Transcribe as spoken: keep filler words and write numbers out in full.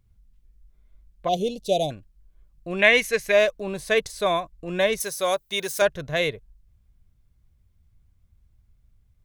पहिल चरणः उन्नैस सए उनसठि सँ उन्नैस सए तिरसठि धरि।